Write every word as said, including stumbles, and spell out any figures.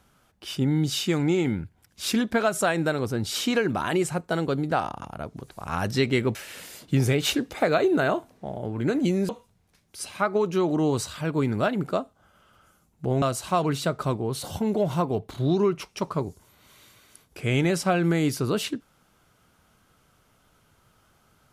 김시영님, 실패가 쌓인다는 것은 시를 많이 샀다는 겁니다. 라고 또 아재 개그. 인생에 실패가 있나요? 어, 우리는 인생 사고적으로 살고 있는 거 아닙니까? 뭔가 사업을 시작하고 성공하고 부를 축적하고 개인의 삶에 있어서 실